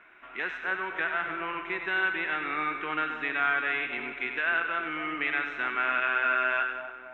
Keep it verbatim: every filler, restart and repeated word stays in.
يسألك أهل الكتاب أن تنزل عليهم كتابا من السماء